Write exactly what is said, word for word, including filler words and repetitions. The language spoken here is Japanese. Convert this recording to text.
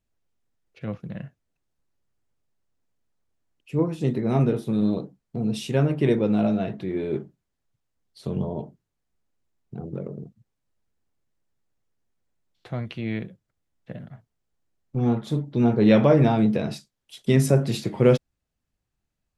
恐怖ね。恐怖心というか、なんだろう、その、なんだ知らなければならないという、その、なんだろう探求みたいな。な。まあ、ちょっとなんかやばいな、みたいな。危険察知して、これは